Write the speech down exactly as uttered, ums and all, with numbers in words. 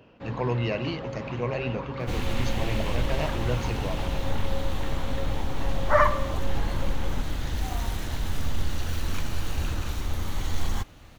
ekologiari eta kirolari lotutako turismoaren gorakada ulertzekoa da.